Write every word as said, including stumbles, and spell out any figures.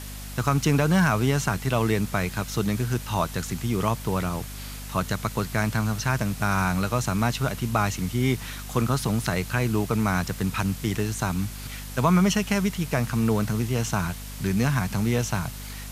แต่ความจริงแล้วเนื้อหาวิทยาศาสตร์ที่เราเรียนไปครับส่วนหนึ่งก็คือถอดจากสิ่งที่อยู่รอบตัวเราถอดจากปรากฏการณ์ทางธรรมชาติต่างๆแล้วก็สามารถช่วยอธิบายสิ่งที่คนเขาสงสัยใคร่รู้กันมาจะเป็นพันปีเลยซ้ำแต่ว่ามันไม่ใช่แค่วิธีการคำนวณทางวิทยาศาสตร์หรือเนื้อหาทางวิทยาศาสตร์